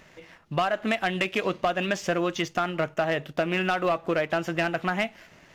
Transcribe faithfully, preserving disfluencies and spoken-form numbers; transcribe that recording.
भारत में अंडे के उत्पादन में सर्वोच्च स्थान रखता है? तो तमिलनाडु आपको राइट आंसर ध्यान रखना है।